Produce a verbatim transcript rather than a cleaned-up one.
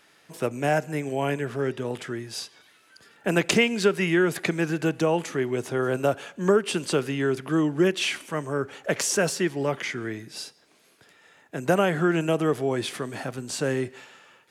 the maddening wine of her adulteries. And the kings of the earth committed adultery with her, and the merchants of the earth grew rich from her excessive luxuries. And then I heard another voice from heaven say,